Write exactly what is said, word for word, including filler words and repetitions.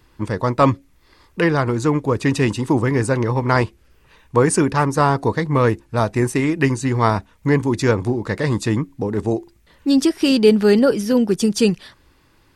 phải quan tâm. Đây là nội dung của chương trình Chính phủ với người dân ngày hôm nay. Với sự tham gia của khách mời là tiến sĩ Đinh Duy Hòa, nguyên vụ trưởng vụ cải cách hành chính, Bộ Nội vụ. Nhưng trước khi đến với nội dung của chương trình,